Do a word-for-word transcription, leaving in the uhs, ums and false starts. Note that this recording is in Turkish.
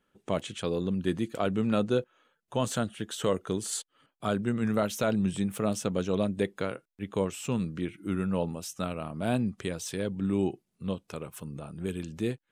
parça çalalım dedik. Albümün adı Concentric Circles. Albüm Universal Müziğin Fransa bacı olan Decca Records'un bir ürünü olmasına rağmen piyasaya Blue Note tarafından verildi.